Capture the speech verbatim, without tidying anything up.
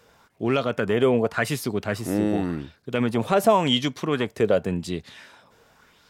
올라갔다 내려온 거 다시 쓰고 다시 쓰고 음. 그다음에 지금 화성 이주 프로젝트라든지